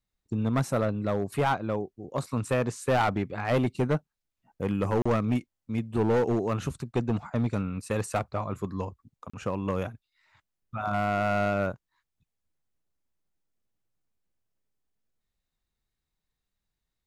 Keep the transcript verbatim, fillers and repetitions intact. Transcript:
ان مثلا لو في ع- لو اصلا سعر الساعه بيبقى عالي كده، اللي هو مية مية دولار، و- وانا شفت بجد محامي كان سعر الساعه بتاعه ألف دولار، كان ما شاء الله يعني. ف